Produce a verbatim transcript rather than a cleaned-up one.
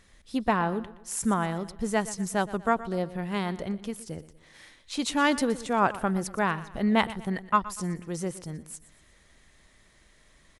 He bowed, smiled, possessed himself abruptly of her hand, and kissed it. She tried to withdraw it from his grasp, and met with an obstinate resistance.